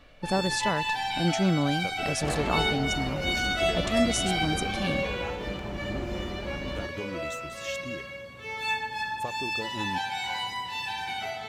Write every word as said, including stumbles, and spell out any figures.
Without a start, and dreamily, as I did all things now, I turned to see whence it came.